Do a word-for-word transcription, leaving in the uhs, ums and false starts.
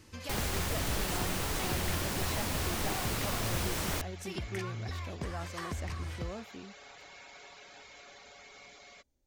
Opened a brilliant restaurant with us on the second floor. If you